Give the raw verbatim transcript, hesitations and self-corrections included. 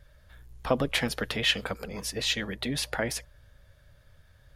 Public transportation companies issue reduced price